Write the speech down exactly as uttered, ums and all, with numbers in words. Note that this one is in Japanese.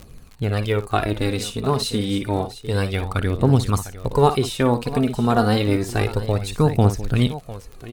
柳岡 エルエルシー の シーイーオー、柳岡亮と申します。僕は一生お客に困らないウェブサイト構築をコンセプトに、